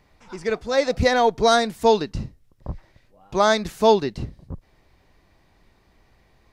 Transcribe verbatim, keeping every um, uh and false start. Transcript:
He's going to play the piano blindfolded. Wow. Blindfolded.